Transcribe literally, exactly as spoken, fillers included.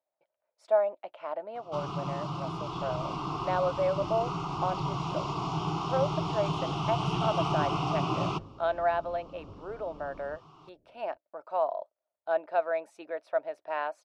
starring Academy Award winner Russell Crowe. Now available on digital. Crowe portrays an ex-homicide detective unraveling a brutal murder he can't recall, uncovering secrets from his past